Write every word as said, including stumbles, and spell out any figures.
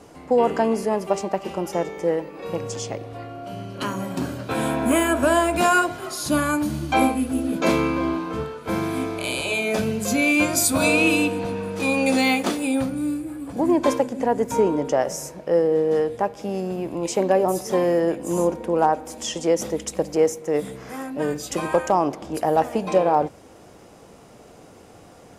współorganizując właśnie takie koncerty jak dzisiaj. Głównie to jest taki tradycyjny jazz, taki sięgający nurtu lat trzydziestych, czterdziestych, czyli początki, Ella Fitzgerald.